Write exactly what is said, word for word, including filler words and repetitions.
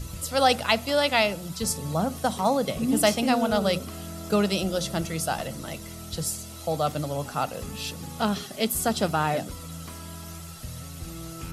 It's for like, I feel like I just love the holiday because I think I want to like go to the English countryside and like just hold up in a little cottage. Uh, it's such a vibe. Yeah.